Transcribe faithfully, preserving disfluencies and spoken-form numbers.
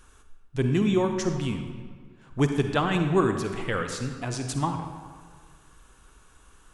The New York Tribune, with the dying words of Harrison as its motto.